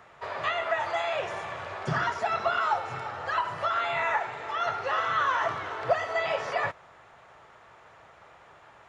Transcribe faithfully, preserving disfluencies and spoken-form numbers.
And release Tasha Bolt, the fire of God. Release your